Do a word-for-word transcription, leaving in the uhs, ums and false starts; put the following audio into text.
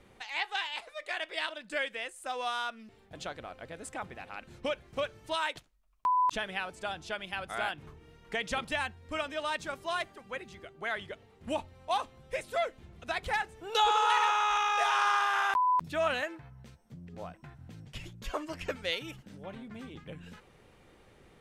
ever, ever gonna be able to do this. So, um, and chuck it on. Okay, this can't be that hard. Hood, hood, fly. Show me how it's done. Show me how it's All done. Right. Okay, jump down. Put on the elytra. Fly. Where did you go? Where are you going? Whoa. Oh, he's through. That counts. No! no! Jordan. What? Come look at me. What do you mean?